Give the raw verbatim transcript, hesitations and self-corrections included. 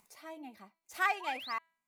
ใช่ไงคะใช่ไงคะ